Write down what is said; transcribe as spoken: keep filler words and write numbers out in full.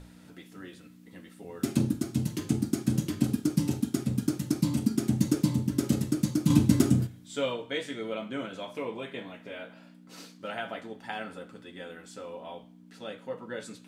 It could be threes and it can be fours. So basically what I'm doing is I'll throw a lick in like that, but I have like little patterns I put together. So I'll play chord progressions